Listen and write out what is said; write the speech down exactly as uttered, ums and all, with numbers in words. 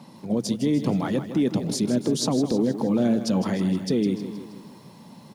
我自己同埋一啲嘅同事咧都收到一個咧就係即係